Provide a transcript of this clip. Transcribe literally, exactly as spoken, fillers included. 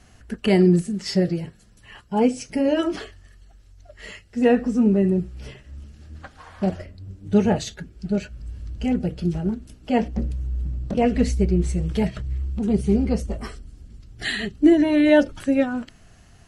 Tık kendimizi dışarıya. Aşkım. Güzel kuzum benim. Bak dur aşkım dur. Gel bakayım bana. Gel. Gel göstereyim seni gel. Bugün seni göster. Nereye yattı ya?